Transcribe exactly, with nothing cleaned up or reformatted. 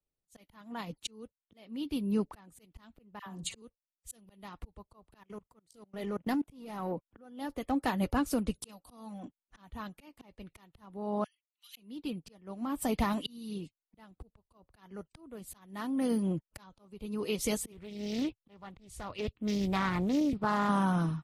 ใส่ทั้งหลายจุดและมีดินยุบกลางเส้นทางเป็นบางชุดซึ่งบรรดาผู้ประกอบการรถขนส่งและรถน้ำเที่ยวล้วนแล้วแต่ต้องการให้ภาคส่วนที่เกี่ยวข้องหาทางแก้ไขเป็นการถาวรให้มีดินเจือนลงมาใส่ทางอีกดังผู้ประกอบการรถตู้โดยสารนางหนึ่งกล่าวต่อวิทยุเอเชียซีรีในวันที่ยี่สิบเอ็ดมีนาคมนี้ว่า